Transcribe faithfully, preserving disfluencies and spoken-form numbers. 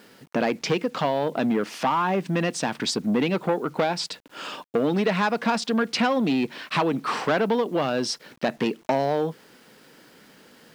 that I'd take a call a mere five minutes after submitting a quote request, only to have a customer tell me how incredible it was that they all